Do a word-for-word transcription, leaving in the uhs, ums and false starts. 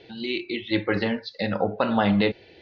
It represents an open-minded